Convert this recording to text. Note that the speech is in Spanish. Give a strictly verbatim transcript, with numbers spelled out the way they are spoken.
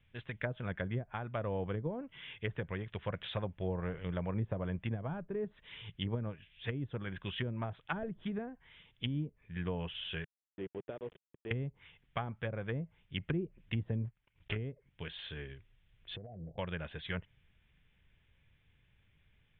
este caso en la alcaldía Álvaro Obregón. Este proyecto fue rechazado por la morenista Valentina Batres y bueno, se hizo la discusión más álgida y los eh, diputados de P A N, P R D y P R I dicen que pues eh, será el mejor de la sesión.